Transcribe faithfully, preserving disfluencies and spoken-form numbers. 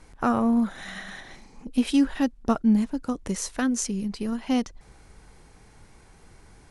Oh, if you had but never got this fancy into your head.